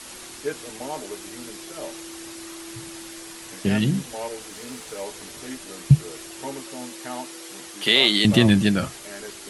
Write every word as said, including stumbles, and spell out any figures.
It's a model of the human cell. And model of the human cell complete with the chromosome count. Ok, entiendo, entiendo.